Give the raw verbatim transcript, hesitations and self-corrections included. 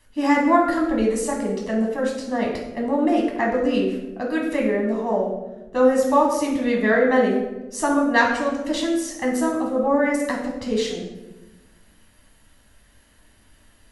He had more company the second than the first night, and will make, I believe, a good figure in the whole, though his faults seem to be very many, some of natural deficience, and some of laborious affectation.